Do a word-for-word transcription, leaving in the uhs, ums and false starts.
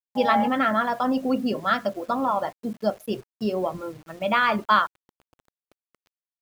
กินร้านนี้มานานมากแล้วตอนนี้กูหิวมากแต่กูต้องรอแบบอีกเกือบสิบคิวอ่ะมึงมันไม่ได้หรือเปล่า